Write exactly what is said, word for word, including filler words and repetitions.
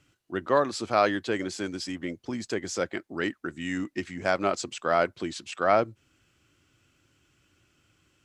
Regardless of how you're taking us in this evening, please take a second, rate, review. If you have not subscribed, please subscribe.